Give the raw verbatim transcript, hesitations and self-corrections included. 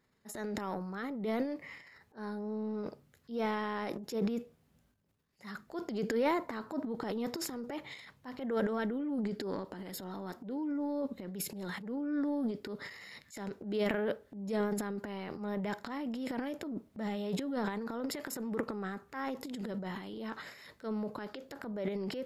perasaan trauma dan um, ya jadi takut gitu ya, takut bukanya tuh sampai pakai doa-doa dulu gitu, pakai sholawat dulu, pakai bismillah dulu gitu, biar jangan sampai meledak lagi, karena itu bahaya juga kan. Kalau misalnya kesembur ke mata itu juga bahaya, ke muka kita, ke badan kita